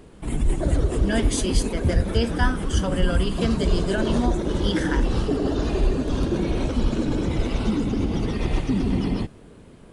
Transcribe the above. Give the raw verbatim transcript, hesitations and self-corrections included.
No existe certeza sobre el origen del hidrónimo Híjar.